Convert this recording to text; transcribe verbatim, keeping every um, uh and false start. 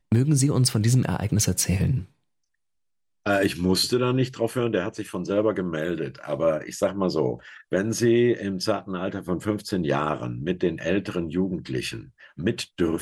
Mögen Sie uns von diesem Ereignis erzählen? Äh, ich musste da nicht drauf hören, der hat sich von selber gemeldet. Aber ich sag mal so, wenn Sie im zarten Alter von fünfzehn Jahren mit den älteren Jugendlichen mit dürfen,